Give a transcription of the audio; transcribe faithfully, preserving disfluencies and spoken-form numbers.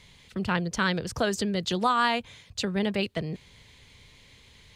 from time to time. It was closed in mid-July to renovate the